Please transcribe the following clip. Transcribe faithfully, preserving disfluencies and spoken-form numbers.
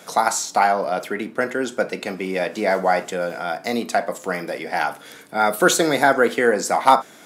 class-style uh, three D printers, but they can be uh, D I Y to uh, any type of frame that you have. Uh, first thing we have right here is the hot